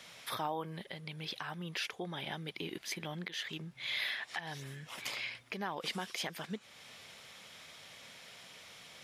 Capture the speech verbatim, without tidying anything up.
Frauen, äh, nämlich Armin Strohmeier mit E Y geschrieben. Ähm, genau, ich mag dich einfach mit